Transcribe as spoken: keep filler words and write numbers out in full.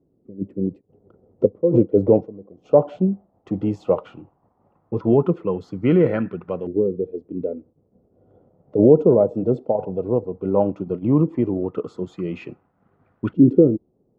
twenty twenty-two. The project has gone from a construction to destruction, with water flow severely hampered by the work that has been done. The water rights in this part of the river belong to the Leeudoringstad Water Association, which in turn